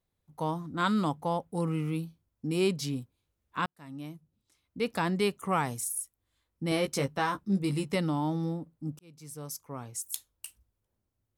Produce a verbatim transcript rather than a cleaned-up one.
kọ na nnọkọ oriri na-eji akanye dịka ndị Kraịst na-echeta mbilite n'ọnwụ nke Jizọs Kraịst.